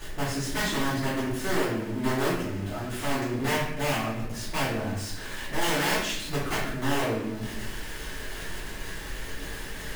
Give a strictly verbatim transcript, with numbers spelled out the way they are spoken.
That's a special anti-inferior you awakened. I'm finding black bar of the spyglass. And I watched the cock grow.